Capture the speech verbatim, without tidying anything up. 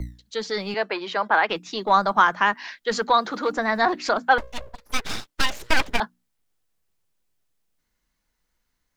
就是一个北极熊把它给剃光的话，它就是光秃秃站在那的时候，它的